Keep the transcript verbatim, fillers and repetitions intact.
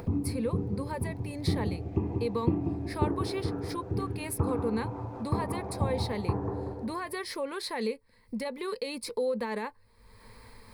ছিল দু হাজার তিন সালে এবং সর্বশেষ সুপ্ত কেস ঘটনা দু হাজার ছয় সালে। দু হাজার ষোলো সালে ডব্লিউ এইচ ও দ্বারা